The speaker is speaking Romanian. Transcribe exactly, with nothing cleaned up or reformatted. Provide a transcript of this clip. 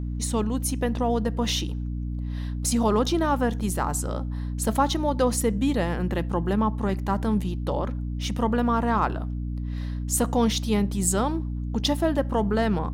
și soluții pentru a o depăși. Psihologii ne avertizează să facem o deosebire între problema proiectată în viitor și problema reală. Să conștientizăm cu ce fel de problemă